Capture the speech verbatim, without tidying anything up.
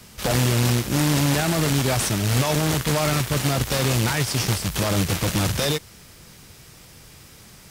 Помним, няма да мигасаме. Много натоварена пътна артерия, най-всъщност натоварената пътна артерия.